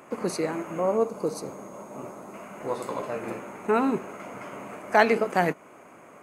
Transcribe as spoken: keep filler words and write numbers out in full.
खुशी बहुत खुशी हाँ काली कथा है।